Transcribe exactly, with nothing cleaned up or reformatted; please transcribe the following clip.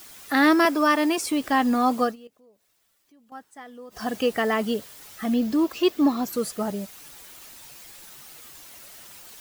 आमाद्वारा नै स्वीकार नगरिएको त्यो बच्चा लोथर्केका लागि हामी दुखित महसुस गर्यौं।